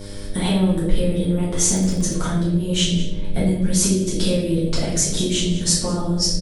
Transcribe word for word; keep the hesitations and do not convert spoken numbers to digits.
I held the period and read the sentence of condemnation, and then proceeded to carry it into execution as follows.